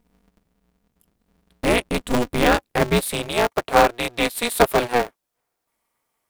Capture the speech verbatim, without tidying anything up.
ਇਹ Ethiopia Abyssinia ਪਠਾਰ ਦੀ ਦੇਸੀ ਸਫਲ ਹੈ।